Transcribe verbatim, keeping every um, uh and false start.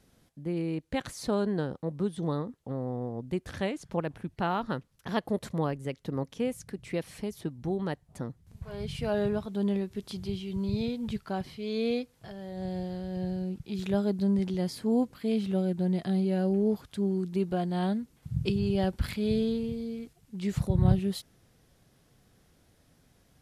Des personnes en besoin, en détresse pour la plupart. Raconte-moi exactement, qu'est-ce que tu as fait ce beau matin ? Ouais, je suis allée leur donner le petit déjeuner, du café, euh, et je leur ai donné de la soupe, après je leur ai donné un yaourt ou des bananes, et après du fromage aussi.